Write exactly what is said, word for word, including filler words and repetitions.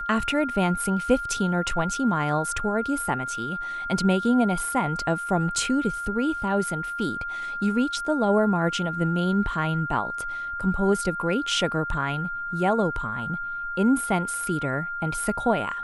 After advancing fifteen or twenty miles toward Yosemite and making an ascent of from two to three thousand feet, you reach the lower margin of the main pine belt, composed of great sugar pine, yellow pine, incense cedar, and sequoia.